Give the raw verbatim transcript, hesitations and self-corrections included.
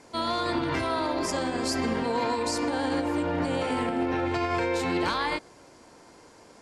The most perfect pair. Should I